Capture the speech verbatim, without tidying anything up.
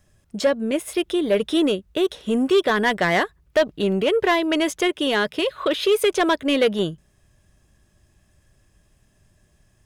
जब मिस्र की लड़की ने एक हिंदी गाना गाया तब इंडियन प्राइम मिनिस्टर की आंखें खुशी से चमकने लगीं।